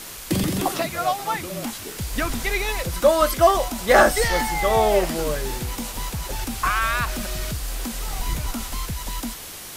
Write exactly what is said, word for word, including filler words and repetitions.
I'm taking it all the way. Yo, get it, get it. Let's go, let's go. Yes, yeah. Let's go, boys.